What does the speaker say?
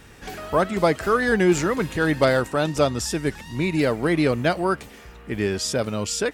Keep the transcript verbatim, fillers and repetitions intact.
Brought to you by Courier Newsroom and carried by our friends on the Civic Media Radio Network. It is seven oh six.